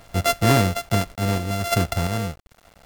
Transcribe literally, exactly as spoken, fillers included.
experience in, in a limited time.